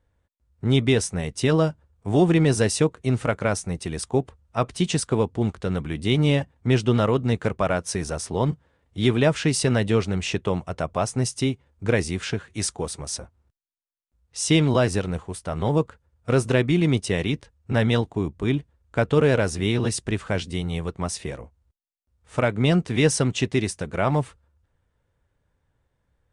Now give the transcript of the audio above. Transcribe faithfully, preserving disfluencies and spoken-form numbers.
Небесное тело вовремя засек инфракрасный телескоп оптического пункта наблюдения международной корпорации «Заслон», являвшийся надежным щитом от опасностей, грозивших из космоса. Семь лазерных установок раздробили метеорит на мелкую пыль, которая развеялась при вхождении в атмосферу. Фрагмент весом четыреста граммов